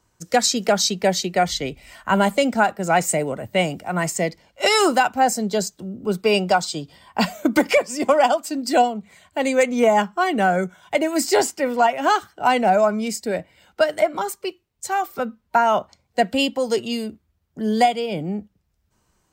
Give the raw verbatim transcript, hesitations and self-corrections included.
gushy, gushy, gushy, gushy. And I think I, because I say what I think, and I said, ooh, that person just was being gushy because you're Elton John. And he went, yeah, I know. And it was just, it was like, huh, I know, I'm used to it. But it must be tough about the people that you let in